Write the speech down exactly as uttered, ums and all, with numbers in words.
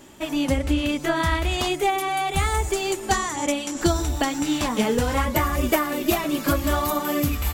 Hai divertito a ridere, a ti fare in compagnia. E allora dai, dai, vieni con noi.